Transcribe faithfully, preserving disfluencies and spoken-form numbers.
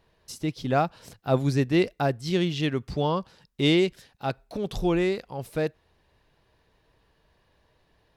qu'il a à vous aider à diriger le point et à contrôler en fait